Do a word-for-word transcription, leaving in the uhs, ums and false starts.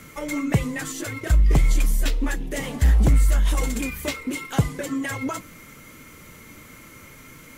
On remain, now shut up, bitch, you suck my thing. Used to hoe, you fuck me up, and now I'm